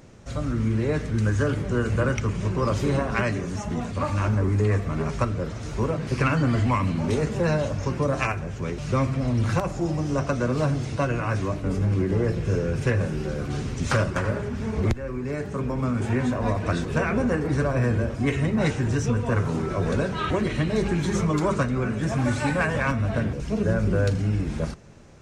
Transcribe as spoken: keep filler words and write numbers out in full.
الولايات ما زالت درجة الخطورة فيها عالية نسبيا، احنا عندنا ولايات معنا أقل درجة الخطورة، لكن عندنا مجموعة من الولايات فيها خطورة أعلى شوي، دونك نخافوا من لا قدر الله انتقال العدوى من ولايات فيها الانتشار هذا إلى ولايات ربما ما فيهاش أو أقل، فعملنا الإجراء هذا لحماية الجسم التربوي أولا ولحماية الجسم الوطني والجسم الاجتماعي عامة.